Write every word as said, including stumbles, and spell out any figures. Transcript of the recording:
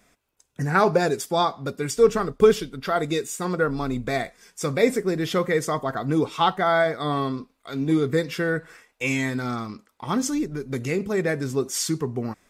and how bad it's flopped, but they're still trying to push it to try to get some of their money back. So basically to showcase off like a new Hawkeye, um, a new adventure. And um, honestly, the, the gameplay of that just looks super boring.